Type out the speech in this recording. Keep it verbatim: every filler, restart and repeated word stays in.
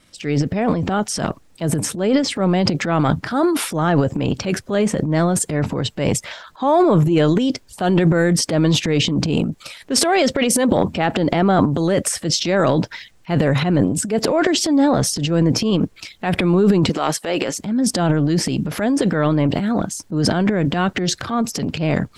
Strees apparently thought so, as its latest romantic drama, Come Fly With Me, takes place at Nellis Air Force Base, home of the elite Thunderbirds demonstration team. The story is pretty simple. Captain Emma Blitz Fitzgerald, Heather Hemmons, gets orders to Nellis to join the team. After moving to Las Vegas, Emma's daughter Lucy befriends a girl named Alice, who is under a doctor's constant care.